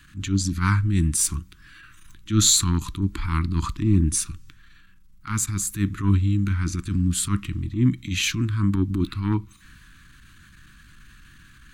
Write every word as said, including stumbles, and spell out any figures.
جز وهم انسان، جز ساخته و پرداخته انسان. از حضرت ابراهیم به حضرت موسی که میریم، ایشون هم با بت‌ها